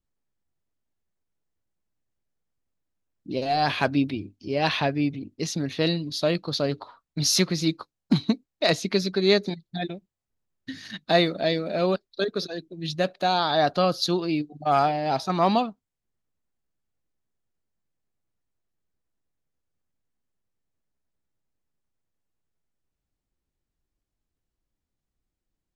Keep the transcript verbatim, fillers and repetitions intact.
يا حبيبي يا حبيبي، اسم الفيلم سايكو سايكو، مش سيكو سيكو. يا سيكو سيكو ديت مش حلو. ايوه ايوه، هو سايكو سايكو، مش ده بتاع طه دسوقي وعصام عمر؟